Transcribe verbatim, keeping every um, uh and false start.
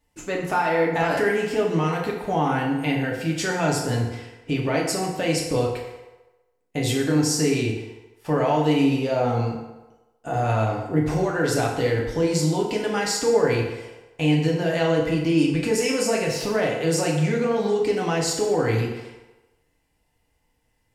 been fired. After but... he killed Monica Kwan and her future husband, he writes on Facebook, as you're going to see, for all the um, uh, reporters out there to please look into my story, and then the L A P D, because it was like a threat. It was like, you're going to look into my story